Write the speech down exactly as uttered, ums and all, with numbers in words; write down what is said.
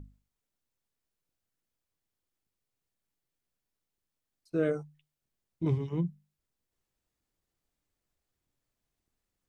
Certo. Uhum.